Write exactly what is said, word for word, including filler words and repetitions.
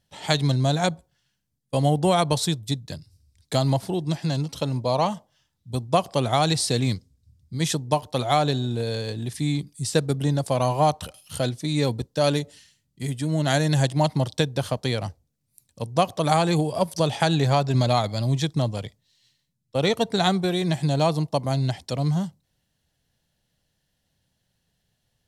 حجم الملعب، فموضوعه بسيط جدا. كان مفروض نحن ندخل المباراة بالضغط العالي السليم، مش الضغط العالي اللي فيه يسبب لنا فراغات خلفية وبالتالي يهجمون علينا هجمات مرتدة خطيرة. الضغط العالي هو أفضل حل لهذه الملاعب، أنا وجهة نظري. طريقة العنبري نحن لازم طبعا نحترمها،